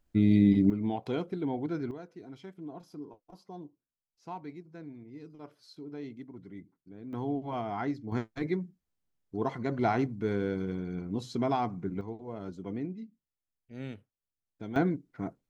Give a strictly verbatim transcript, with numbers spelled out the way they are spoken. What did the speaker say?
في- من المعطيات اللي موجوده دلوقتي انا شايف ان ارسنال اصلا صعب جدا يقدر في السوق ده يجيب رودريجو، لان هو عايز مهاجم، وراح جاب لعيب آه، نص ملعب اللي هو زوباميندي. امم. تمام.